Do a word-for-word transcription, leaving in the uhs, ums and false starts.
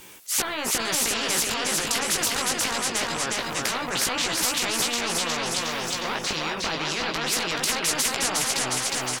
Science in the Sea is part of the Texas Podcast Network, the conversations changing the world. Brought to you by the University of Texas at Austin.